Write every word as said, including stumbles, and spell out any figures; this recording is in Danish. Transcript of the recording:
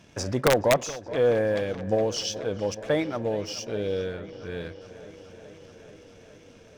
Altså det går godt. Øh, vores, øh, vores plan og vores, øh, øh,